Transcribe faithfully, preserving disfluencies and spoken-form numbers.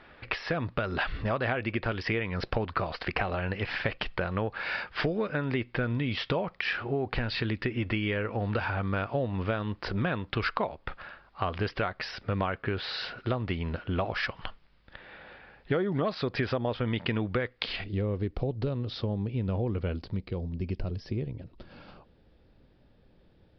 Exempel. Ja, det här är digitaliseringens podcast. Vi kallar den Effekten. Och få en liten nystart och kanske lite idéer om det här med omvänt mentorskap. Alldeles strax med Marcus Landin Larsson. Jag är Jonas och tillsammans med Micke Nobäck gör vi podden som innehåller väldigt mycket om digitaliseringen.